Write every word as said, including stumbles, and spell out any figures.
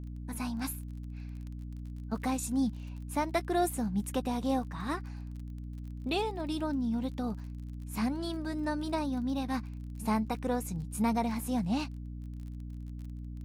ございます。お返しにサンタクロースを見つけてあげようか。例の理論によるとさんにんぶんの未来を見ればサンタクロースにつながるはずよね。